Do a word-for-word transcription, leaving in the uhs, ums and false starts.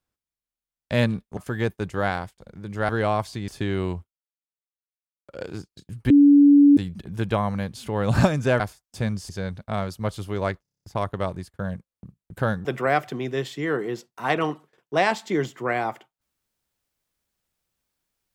And we'll forget the draft. The draft every offseason to uh, be the, the dominant storylines every ten season, uh, as much as we like to talk about these current current. The draft to me this year is I don't. Last year's draft